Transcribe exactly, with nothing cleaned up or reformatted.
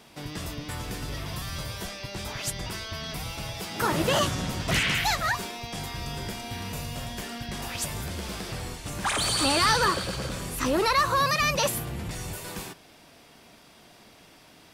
これで狙うはサヨナラホームランです。